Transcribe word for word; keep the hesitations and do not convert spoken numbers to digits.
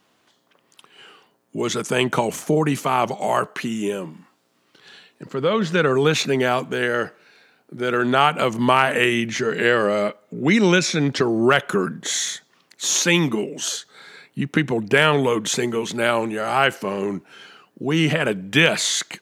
was a thing called forty-five R P M. And for those that are listening out there that are not of my age or era, we listen to records, singles. You people download singles now on your iPhone. We had a disc